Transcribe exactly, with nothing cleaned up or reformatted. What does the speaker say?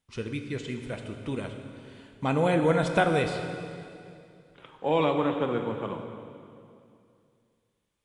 Servicios e infraestructuras. Manuel, buenas tardes. Hola, buenas tardes, Gonzalo.